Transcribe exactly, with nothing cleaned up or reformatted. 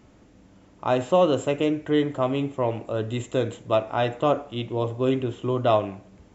I saw the second train coming from a distance but I thought it was going to slow down